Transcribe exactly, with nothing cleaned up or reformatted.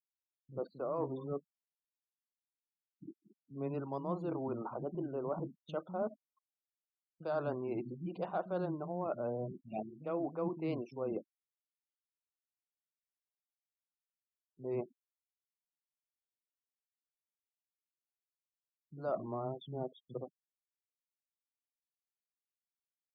بس اه بالظبط، من المناظر والحاجات اللي الواحد شافها فعلا ي- تديك إيحاء فعلا إن هو آه، يعني جو جو تاني شوية. ليه؟ لا ما سمعتش بصراحة.